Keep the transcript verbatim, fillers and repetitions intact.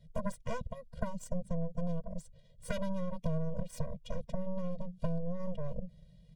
There was evident press in some of the neighbors, setting out again on their search after a night of vain wandering.